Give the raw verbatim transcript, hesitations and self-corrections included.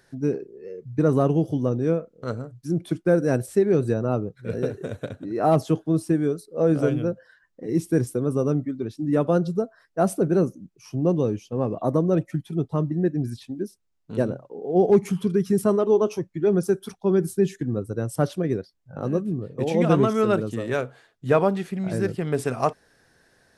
Şimdi e, biraz argo kullanıyor. Aha. Bizim Türkler de yani seviyoruz yani abi. Yani, az çok bunu seviyoruz. O yüzden de Aynen. e, ister istemez adam güldürüyor. Şimdi yabancıda ya aslında biraz şundan dolayı düşünüyorum abi. Adamların kültürünü tam bilmediğimiz için biz Hı yani hı. o, o kültürdeki insanlar da ona çok gülüyor. Mesela Türk komedisine hiç gülmezler. Yani saçma gelir. Yani Evet. anladın mı? E O- çünkü Onu demek istedim anlamıyorlar ki. biraz abi. Ya yabancı film Aynen. izlerken mesela